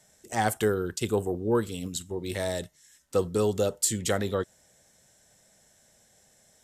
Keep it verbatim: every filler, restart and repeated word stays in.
after TakeOver War Games, where we had the build up to Johnny Gargano